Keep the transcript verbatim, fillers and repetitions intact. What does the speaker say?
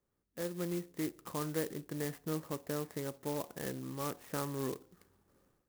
Albany Street, Conrad International Hotel Singapore and Martlesham Road